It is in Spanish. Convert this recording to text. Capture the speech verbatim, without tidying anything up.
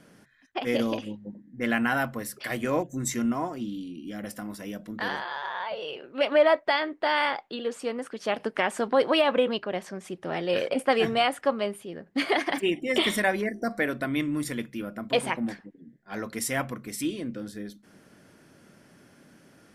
pero de la nada pues cayó, funcionó y, y ahora estamos ahí a punto de... Ay, me, me da tanta ilusión escuchar tu caso. Voy, voy a abrir mi corazoncito, Ale. Está bien, me has convencido. Sí, tienes que ser abierta, pero también muy selectiva, tampoco Exacto. como que a lo que sea porque sí, entonces